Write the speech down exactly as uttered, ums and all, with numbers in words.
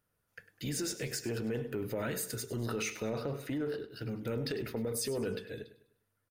Dieses Experiment beweist, dass unsere Sprache viel redundante Information enthält.